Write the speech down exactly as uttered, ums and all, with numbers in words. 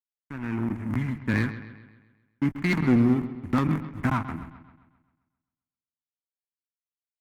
à la loge militaire et prirent le nom d'hommes d'armes.